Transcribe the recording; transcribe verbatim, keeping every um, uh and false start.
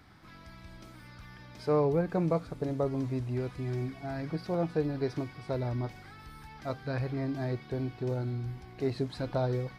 So, welcome back sa panibagong video at ngayon ay gusto ko lang sa inyo guys magpasalamat at dahil ngayon ay twenty-one K subs na tayo